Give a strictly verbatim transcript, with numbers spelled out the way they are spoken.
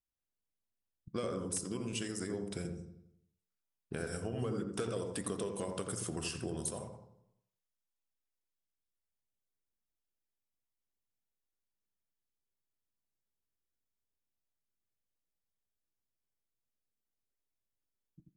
لا بس دول مش هيجي زيهم تاني. يعني هم اللي ابتدعوا التيكا تاكا اعتقد في برشلونة، صح؟